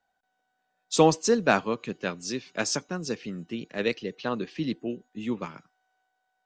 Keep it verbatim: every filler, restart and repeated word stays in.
Son style baroque tardif a certaines affinités avec les plans de Filippo Juvarra.